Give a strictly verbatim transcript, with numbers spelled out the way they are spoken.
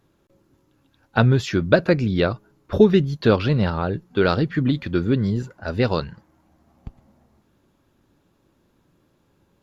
À Monsieur Battaglia, provéditeur général de la République de Venise à Vérone.